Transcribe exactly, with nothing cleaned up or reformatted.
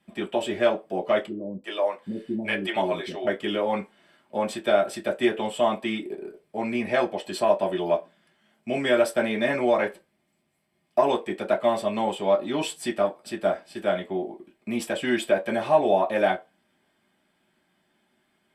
tosi helppoa, kaikille on, on nettimahdollisuus, kaikille on, on sitä, sitä tietoon saantia on niin helposti saatavilla. Mun mielestäni ne nuoret aloitti tätä kansan nousua just sitä, sitä, sitä niinku, niistä syistä, että ne haluaa elää